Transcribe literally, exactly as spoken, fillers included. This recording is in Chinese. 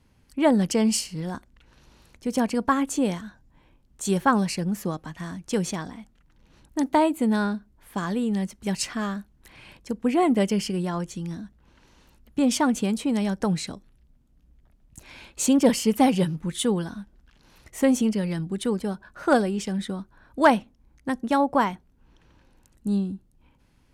认了真实了，就叫这个八戒啊解放了绳索，把他救下来。那呆子呢，法力呢就比较差，就不认得这是个妖精啊，便上前去呢要动手。行者实在忍不住了，孙行者忍不住就喝了一声说：喂，那个妖怪，你